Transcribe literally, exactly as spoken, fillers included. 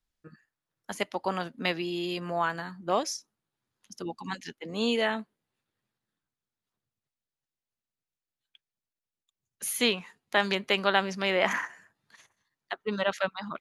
Hace poco nos me vi Moana dos, estuvo como entretenida. Sí, también tengo la misma idea. La primera fue mejor.